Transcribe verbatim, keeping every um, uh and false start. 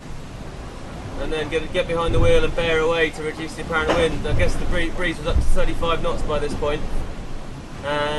and then get, get behind the wheel and bear away to reduce the apparent wind. I guess the breeze was up to thirty-five knots by this point. And